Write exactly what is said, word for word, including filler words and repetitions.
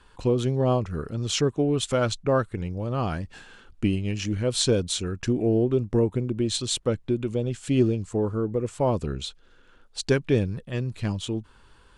closing round her, and the circle was fast darkening when I, being, as you have said, sir, too old and broken to be suspected of any feeling for her but a father's, stepped in and counselled,